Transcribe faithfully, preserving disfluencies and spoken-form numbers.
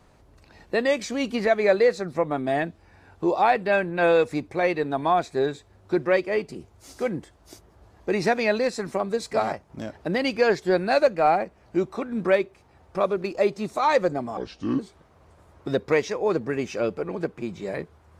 The next week he's having a lesson from a man who I don't know if he played in the Masters could break eighty. Couldn't. But he's having a lesson from this guy. Yeah. Yeah. And then he goes to another guy who couldn't break probably eighty-five in the Masters. With the pressure, or the British Open, or the P G A.